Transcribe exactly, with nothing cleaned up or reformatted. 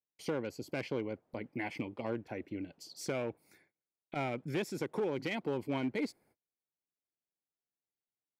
service, especially with like National Guard type units. So uh, this is a cool example of one based